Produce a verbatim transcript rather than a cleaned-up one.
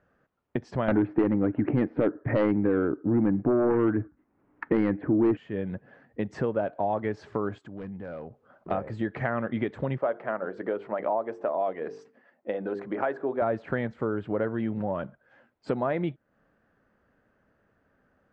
it's to my understanding, like you can't start paying their room and board and tuition until that August first window. Because uh, your counter, you get twenty-five counters. It goes from like August to August. And those could be high school guys, transfers, whatever you want. So Miami